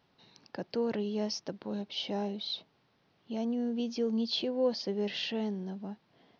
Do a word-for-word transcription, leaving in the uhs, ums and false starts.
который я с тобой общаюсь. Я не увидел ничего совершенного,